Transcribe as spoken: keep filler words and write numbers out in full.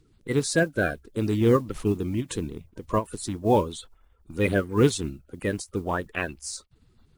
It is said that, in the year before the mutiny, the prophecy was, "They have risen against the white ants."